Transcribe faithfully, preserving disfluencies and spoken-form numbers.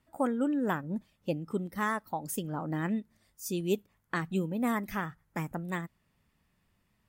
คนรุ่นหลังเห็นคุณค่าของสิ่งเหล่านั้นชีวิตอาจอยู่ไม่นานค่ะแต่ตำนาน